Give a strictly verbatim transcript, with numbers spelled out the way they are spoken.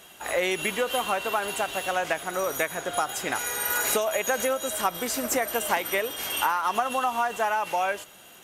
এই ভিডিওতে হয়তো আমি চারটা কালার দেখানো দেখাতে পাচ্ছি না। সো এটা যেহেতু ছাব্বিশ ইঞ্চি একটা সাইকেল, আমার মনে হয় যারা বয়স